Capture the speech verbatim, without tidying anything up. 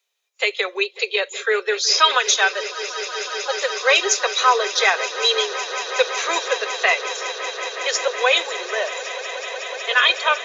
take you a week to get through. There's so much of it. But the greatest apologetic, meaning the proof of the faith, is the way we live. And I talk